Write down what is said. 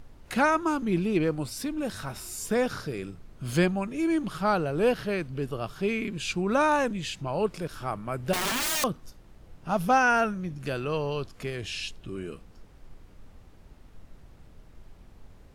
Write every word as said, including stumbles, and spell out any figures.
כמה מילים, הם עושים לך שכל, ומונעים ממך ללכת בדרכים שאולי נשמעות לך מדעיות, אבל מתגלות כשטויות.